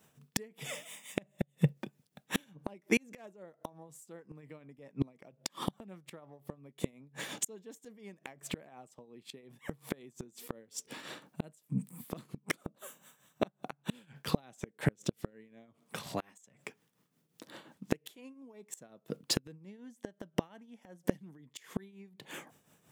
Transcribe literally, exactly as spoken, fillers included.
dickhead. Like, these guys are almost certainly going to get in, like, a ton of trouble from the king. So just to be an extra asshole, he shaved their faces first. That's classic Christopher, you know? Classic. The king wakes up to the news that the body has been retrieved